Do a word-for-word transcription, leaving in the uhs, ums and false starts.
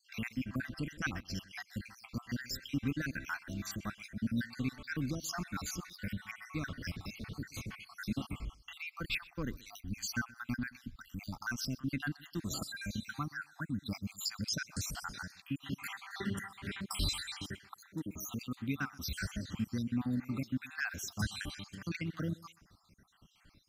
Dibuat cerita lagi sebenarnya akan semua mencari kerjasama sistem yang bersyukur bisa mengenai banyak asalnya dan terus memang menjadi sebesar besar sebelum dia usaha yang mau menggantikan sebagai pemimpin